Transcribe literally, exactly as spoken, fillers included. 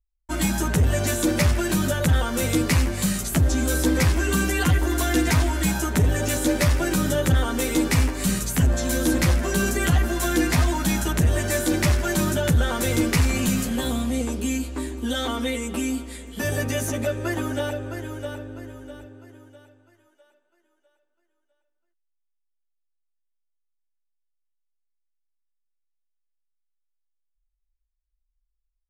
दिल जैसे गब्बरू ना